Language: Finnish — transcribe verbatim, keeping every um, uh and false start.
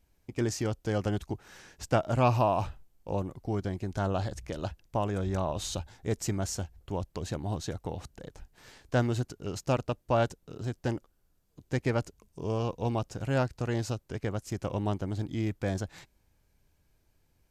mikäli sijoittajilta nyt kun sitä rahaa on kuitenkin tällä hetkellä paljon jaossa etsimässä tuottoisia mahdollisia kohteita. Tämmöiset startuppajat sitten tekevät ö, omat reaktorinsa, tekevät siitä oman tämmöisen I P:nsä.